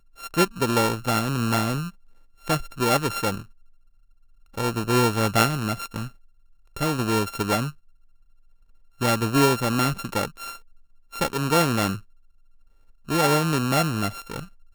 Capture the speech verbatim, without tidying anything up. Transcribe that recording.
Strip the laws down and then theft the everything. All the wheels are down, master. Tell the wheels to run. Yeah, the wheels are mighty gods. Set them going then. We are only men, master.